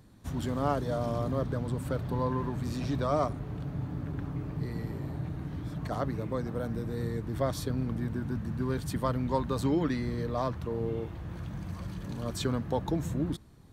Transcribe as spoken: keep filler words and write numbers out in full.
Fusionaria, noi abbiamo sofferto la loro fisicità e capita poi di prendere dei, dei fassi, di, di, di, di doversi fare un gol da soli e l'altro un'azione un po' confusa.